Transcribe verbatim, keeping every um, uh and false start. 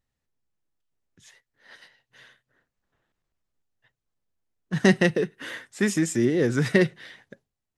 Sí, sí, sí, es,